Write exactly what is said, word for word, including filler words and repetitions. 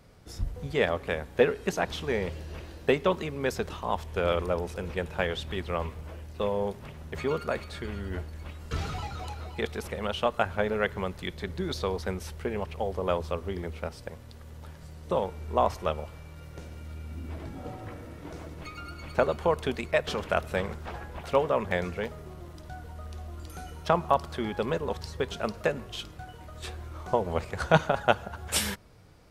Yeah, okay. There is actually... They don't even miss it half the levels in the entire speedrun. So, if you would like to give this game a shot, I highly recommend you to do so, since pretty much all the levels are really interesting. So, last level. Teleport to the edge of that thing, throw down Henry, jump up to the middle of the switch and then... Ch oh my god.